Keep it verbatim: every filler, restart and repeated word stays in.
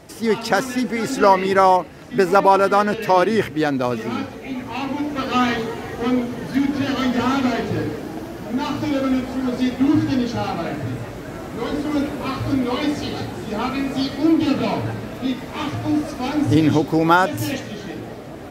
سی کثیف اسلامی را به زبالدان تاریخ بیندازیم. Nach der Revolution, sie durfte nicht arbeiten. neunzehnhundertachtundneunzig, sie haben sie umgebracht. این حکومت